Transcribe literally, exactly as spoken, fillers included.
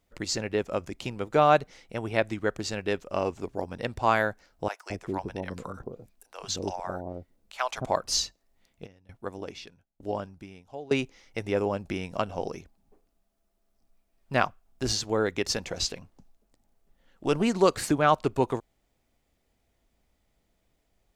representative of the kingdom of God, and we have the representative of the Roman Empire, likely the Roman Emperor. Those are counterparts in Revelation, one being holy and the other one being unholy. Now, this is where it gets interesting. When we look throughout the book of